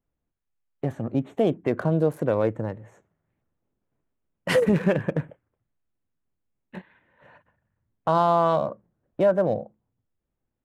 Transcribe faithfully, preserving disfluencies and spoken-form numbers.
いや、その、行きたいっていう感情すら湧いてないです。ああ、いや、でも、